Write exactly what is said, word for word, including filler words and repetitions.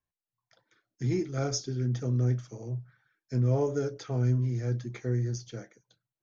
The heat lasted until nightfall, and all that time he had to carry his jacket.